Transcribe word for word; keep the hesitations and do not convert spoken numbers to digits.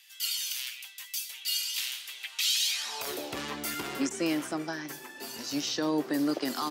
You seeing somebody? As you show up and looking